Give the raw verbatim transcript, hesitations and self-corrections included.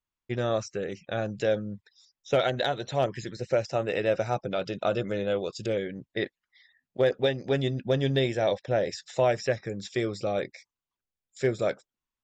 nasty. And um, so and at the time, because it was the first time that it ever happened, I didn't I didn't really know what to do. And it when when when you when your knee's out of place, five seconds feels like feels like